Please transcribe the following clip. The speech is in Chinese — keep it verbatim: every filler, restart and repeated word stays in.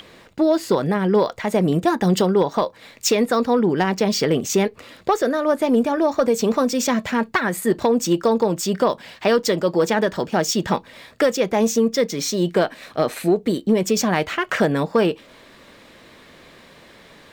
波索纳洛他在民调当中落后，前总统鲁拉暂时领先。波索纳洛在民调落后的情况之下，他大肆抨击公共机构还有整个国家的投票系统，各界担心这只是一个呃伏笔，因为接下来他可能会